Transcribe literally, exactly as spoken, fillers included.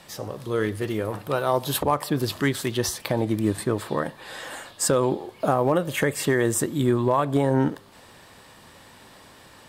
somewhat blurry video, but I'll just walk through this briefly just to kind of give you a feel for it. So uh, one of the tricks here is that you log in